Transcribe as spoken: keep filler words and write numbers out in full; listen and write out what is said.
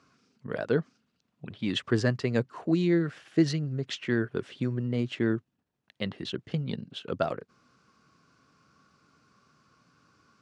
Rather, when he is presenting a queer, fizzing mixture of human nature and his opinions about it.